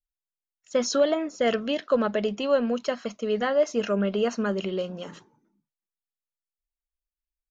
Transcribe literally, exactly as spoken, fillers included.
Se suelen servir como aperitivo en muchas festividades y romerías madrileñas.